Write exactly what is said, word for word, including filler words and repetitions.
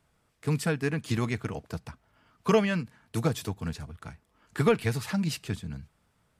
경찰들은 기록에 그걸 엎었다. 그러면 누가 주도권을 잡을까요? 그걸 계속 상기시켜주는